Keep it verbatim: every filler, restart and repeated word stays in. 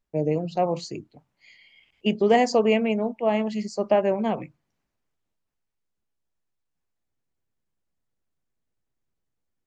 le dé un saborcito. Y tú dejas esos diez minutos ahí en sota de una vez.